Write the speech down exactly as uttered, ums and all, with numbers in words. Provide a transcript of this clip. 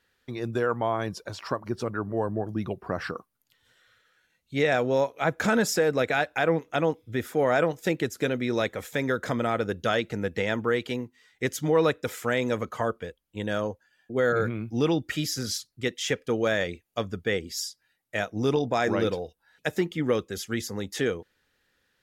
in their minds as Trump gets under more and more legal pressure? Yeah, well, I've kind of said, like, I, I don't, I don't, before, I don't think it's going to be like a finger coming out of the dike and the dam breaking. It's more like the fraying of a carpet, you know, where mm-hmm. little pieces get chipped away of the base at little by right. little. I think you wrote this recently too.